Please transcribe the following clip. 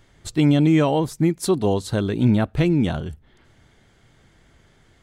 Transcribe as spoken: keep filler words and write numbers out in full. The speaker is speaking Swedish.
Inga nya avsnitt så dras heller inga pengar.